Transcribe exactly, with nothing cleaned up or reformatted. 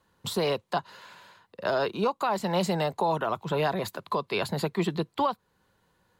se, että jokaisen esineen kohdalla, kun sä järjestät kotias, niin sä kysyt, että tuot,